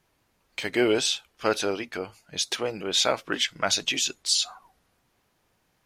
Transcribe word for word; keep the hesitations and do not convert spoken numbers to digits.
Caguas, Puerto Rico is twinned with Southbridge, Massachusetts.